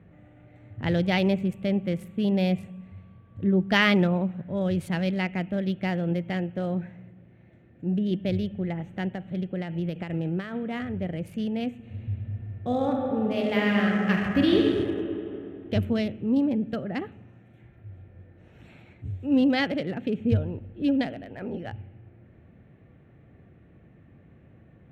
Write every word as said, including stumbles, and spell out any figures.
a los ya inexistentes cines Lucano o Isabel la Católica, donde tanto vi películas, tantas películas vi de Carmen Maura, de Resines, o de la actriz que fue mi mentora, mi madre en la ficción y una gran amiga.